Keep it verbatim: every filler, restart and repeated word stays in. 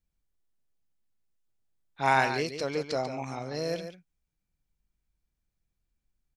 Ah, listo, listo, vamos a ver.